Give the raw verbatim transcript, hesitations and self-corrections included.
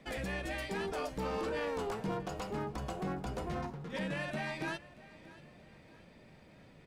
Viene regando flores. Viene regando.